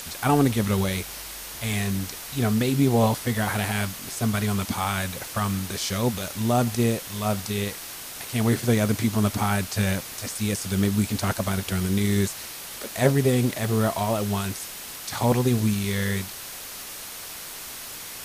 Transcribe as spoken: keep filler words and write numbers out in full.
I don't want to give it away. And, you know, maybe we'll figure out how to have somebody on the pod from the show, but loved it, loved it. I can't wait for the other people on the pod to, to see it so that maybe we can talk about it during the news. But Everything, Everywhere, All at Once, totally weird.